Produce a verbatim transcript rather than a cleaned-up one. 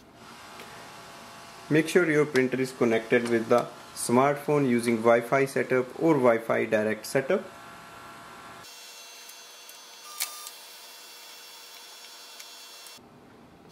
Make sure your printer is connected with the smartphone using Wi-Fi setup or Wi-Fi direct setup.